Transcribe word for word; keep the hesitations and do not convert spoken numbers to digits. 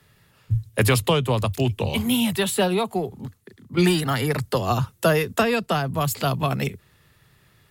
Että jos toi tuolta putoo. Niin, että jos siellä joku liina irtoaa tai, tai jotain vastaavaa, niin